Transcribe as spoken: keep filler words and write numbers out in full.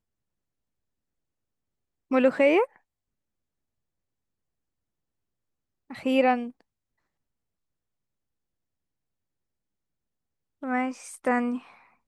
ملوخية. اخيرا. ماشي استني.